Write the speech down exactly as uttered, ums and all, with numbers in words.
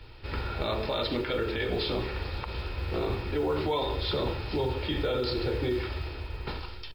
uh, plasma cutter table. So uh, it worked well. So we'll keep that as a technique.